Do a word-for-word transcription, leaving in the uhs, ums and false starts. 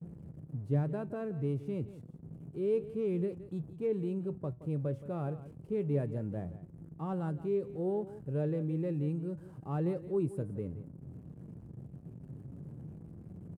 ज़्यादातर देशें च एह् खेढ इक्कै लिंग पक्खें बश्कार खेढेआ जंदा ऐ, हालांके ओह् रले मिले लिंग आह्ले होई सकदे न।